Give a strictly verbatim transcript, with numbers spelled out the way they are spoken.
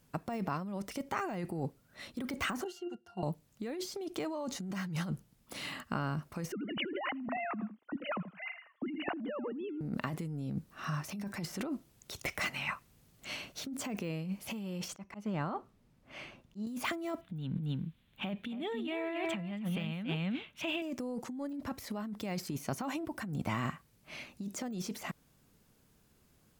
아빠의 마음을 어떻게 딱 알고 이렇게 다섯 시부터 열심히 깨워준다면 아 벌써 음, 아드님 아, 생각할수록 기특하네요. 힘차게 새해 시작하세요. 이상엽님 님. 해피 뉴 이어 정연쌤. 새해에도 굿모닝 팝스와 함께 할 수 있어서 행복합니다. 이천이십사